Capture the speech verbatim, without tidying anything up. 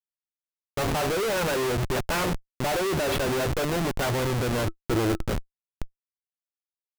و فضای عملیاتی هم برای بشریت نمیتوانیم به نتیجه برسیم.